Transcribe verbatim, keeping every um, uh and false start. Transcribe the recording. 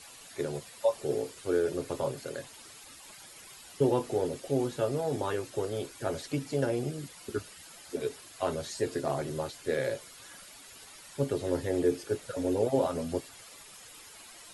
けども、小学校、それのパターンですよね。小学校の校舎の真横に、あの敷地内に、あの施設がありまして、もっとその辺で作ったものを、あの、も